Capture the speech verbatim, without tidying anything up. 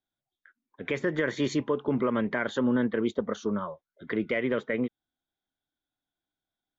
Aquest exercici pot complementar-se amb una entrevista personal, a criteri dels tècnics.